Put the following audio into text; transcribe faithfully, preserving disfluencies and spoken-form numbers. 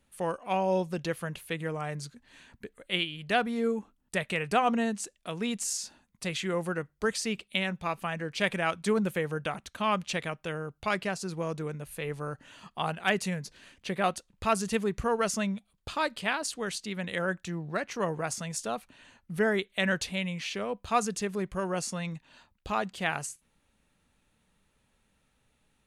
for all the different figure lines. A E W, Decade of Dominance, Elites, takes you over to Brickseek and Popfinder. Check it out, doing the favor dot com. Check out their podcast as well, Doing the Favor, on iTunes. Check out Positively Pro Wrestling Podcast, where Steve and Eric do retro wrestling stuff. Very entertaining show. Positively Pro Wrestling Podcast.